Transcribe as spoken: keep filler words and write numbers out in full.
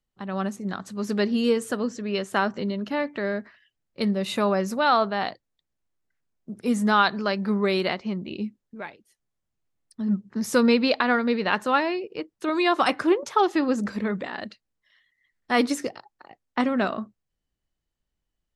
I don't want to say not supposed to, but he is supposed to be a South Indian character in the show as well that is not like great at Hindi. Right. So maybe, I don't know, maybe that's why it threw me off. I couldn't tell if it was good or bad. I just, I don't know.